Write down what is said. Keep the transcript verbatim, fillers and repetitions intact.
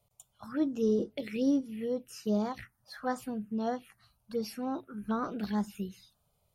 Rue des Rivetières, soixante-neuf, deux cent vingt Dracé